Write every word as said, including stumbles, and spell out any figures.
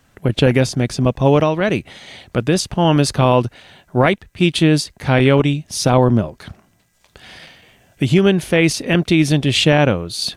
which I guess makes him a poet already. But this poem is called Ripe Peaches, Coyote, Sour Milk. The human face empties into shadows.